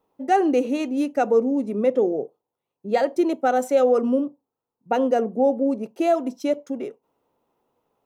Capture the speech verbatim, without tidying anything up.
gal nde heeɗi kabaruuji météo yaltini parasewol mum bangal goobuuji keewɗi ceettuɗe